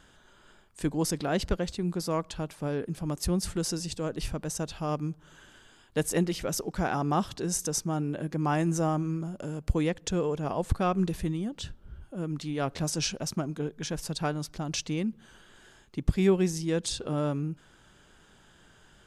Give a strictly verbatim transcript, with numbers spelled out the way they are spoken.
für große Gleichberechtigung gesorgt hat, weil Informationsflüsse sich deutlich verbessert haben. Letztendlich, was O K R macht, ist, dass man äh, gemeinsam äh, Projekte oder Aufgaben definiert, ähm, die ja klassisch erstmal im Ge- Geschäftsverteilungsplan stehen, die priorisiert, ähm,